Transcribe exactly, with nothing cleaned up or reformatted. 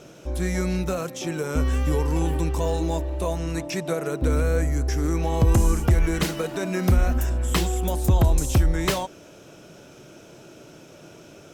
Düğüm dert ile yoruldum kalmaktan iki derede. Yüküm ağır gelir bedenime, susmasam içimi ya.